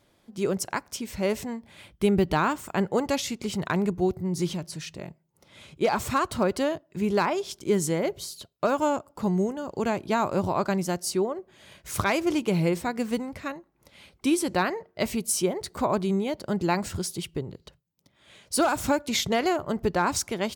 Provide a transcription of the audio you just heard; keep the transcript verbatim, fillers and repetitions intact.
die uns aktiv helfen, den Bedarf an unterschiedlichen Angeboten sicherzustellen. Ihr erfahrt heute, wie leicht ihr selbst, eure Kommune oder ja, eure Organisation freiwillige Helfer gewinnen kann, diese dann effizient, koordiniert und langfristig bindet. So erfolgt die schnelle und bedarfsgerechte